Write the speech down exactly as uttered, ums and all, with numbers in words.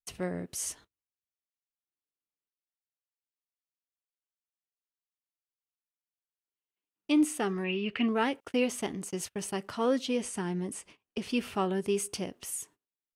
verbs. In summary, you can write clear sentences for psychology assignments if you follow these tips.